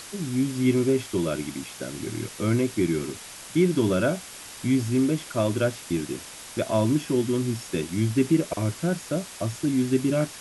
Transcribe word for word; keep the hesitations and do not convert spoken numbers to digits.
yüz yirmi beş dolar gibi işlem görüyor. Örnek veriyorum. bir dolara yüz yirmi beş kaldıraç girdi ve almış olduğun hisse yüzde bir artarsa aslında yüzde bir art